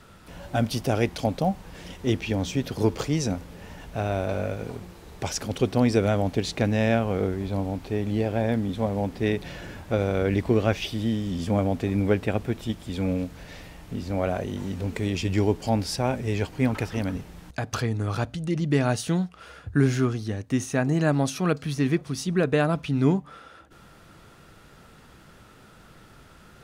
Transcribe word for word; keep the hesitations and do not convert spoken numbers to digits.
Un petit arrêt de trente ans, et puis ensuite reprise, euh, parce qu'entre-temps ils avaient inventé le scanner, euh, ils ont inventé l'I R M, ils ont inventé euh, l'échographie, ils ont inventé des nouvelles thérapeutiques, ils ont, ils ont, voilà, ils, donc j'ai dû reprendre ça et j'ai repris en quatrième année. Après une rapide délibération, le jury a décerné la mention la plus élevée possible à Bernard Pinault.